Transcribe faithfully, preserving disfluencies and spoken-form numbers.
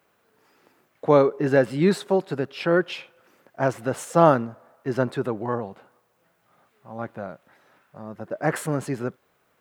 quote, is as useful to the church as the sun is unto the world. I like that. Uh, that the excellencies of the